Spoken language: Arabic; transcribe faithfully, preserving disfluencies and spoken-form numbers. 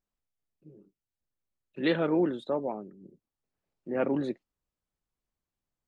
ليها رولز طبعا، ليها رولز